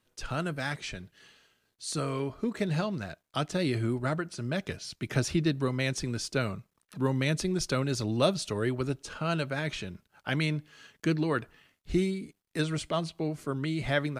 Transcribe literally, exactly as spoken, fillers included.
ton of action. So who can helm that? I'll tell you who, Robert Zemeckis, because he did Romancing the Stone. Romancing the Stone is a love story with a ton of action. I mean, good Lord, he is responsible for me having the